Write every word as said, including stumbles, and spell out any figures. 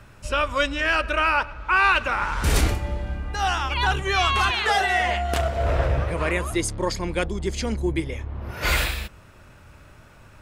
В недра ада! Да, оторвем! Погнали! Говорят, здесь в прошлом году девчонку убили.